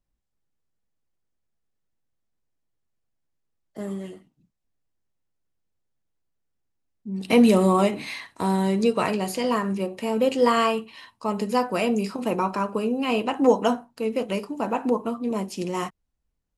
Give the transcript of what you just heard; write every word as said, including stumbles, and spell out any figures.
À, ừ, em hiểu rồi. Ờ, như của anh là sẽ làm việc theo deadline. Còn thực ra của em thì không phải báo cáo cuối ngày bắt buộc đâu. Cái việc đấy không phải bắt buộc đâu. Nhưng mà chỉ là